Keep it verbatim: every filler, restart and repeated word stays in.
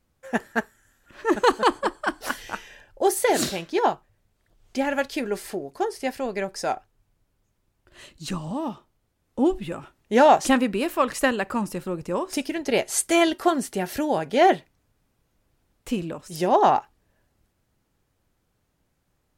Och sen tänker jag, det hade varit kul att få konstiga frågor också. Ja, oh ja. ja. Kan vi be folk ställa konstiga frågor till oss? Tycker du inte det? Ställ konstiga frågor. Till oss? Ja.